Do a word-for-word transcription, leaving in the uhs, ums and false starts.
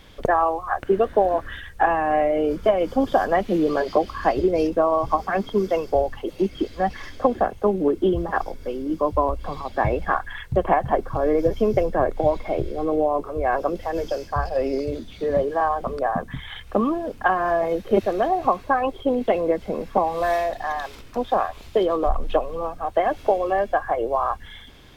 教嚇，只不過誒，即係通常咧，移民局喺你個學生簽證過期之前咧，通常都會 email 俾嗰個同學仔嚇，即係提一提佢，你個簽證就係過期咁咯喎，咁樣咁請你盡快去處理啦，咁樣咁誒、呃，其實咧學生簽證嘅情況咧誒，通常即係有兩種啦嚇，第一個咧就係話。